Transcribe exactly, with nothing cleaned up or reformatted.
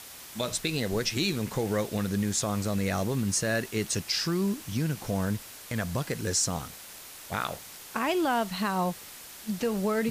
Well, speaking of which, he even co-wrote one of the new songs on the album and said it's a true unicorn in a bucket list song. Wow. I love how the word